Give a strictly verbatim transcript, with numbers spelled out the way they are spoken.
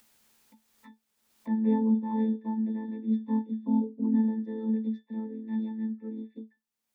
També aborda el camp de la revista que fou un aranjador extraordinàriament prolífic.